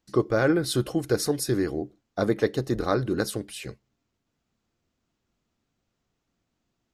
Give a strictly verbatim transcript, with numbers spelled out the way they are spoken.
L'église épiscopale se trouve à San Severo, avec la cathédrale de l'Assomption.